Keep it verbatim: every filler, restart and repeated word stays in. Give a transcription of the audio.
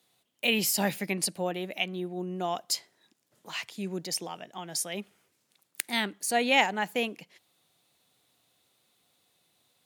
It is so freaking supportive, and you will not, like, you will just love it, honestly. Um. So, yeah, and I think